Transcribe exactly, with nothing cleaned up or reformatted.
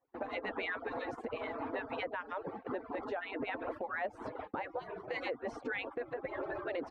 by the bamboos in the Vietnam, the, the giant bamboo forest. I love the, the strength of the bamboo and its